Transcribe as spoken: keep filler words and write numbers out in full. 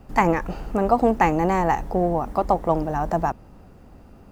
แต่งอ่ะมันก็คงแต่งแน่ๆแหละกูอ่ะก็ตกลงไปแล้วแต่แบบ